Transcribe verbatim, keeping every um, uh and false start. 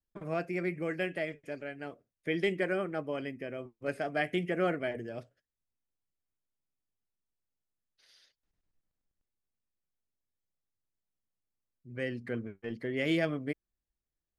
बहुत ही अभी golden time चल रहा है ना। फील्डिंग करो ना बॉलिंग करो, बस आप बैटिंग करो और बैठ जाओ। बिल्कुल बिल्कुल, यही हम उम्मीद